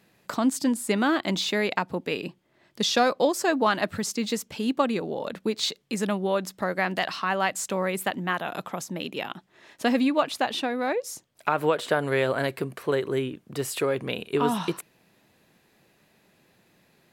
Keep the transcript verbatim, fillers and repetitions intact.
Constance Zimmer and Sherry Appleby. The show also won a prestigious Peabody Award, which is an awards program that highlights stories that matter across media. So have you watched that show, Rose? I've watched Unreal and it completely destroyed me. It was... Oh. It's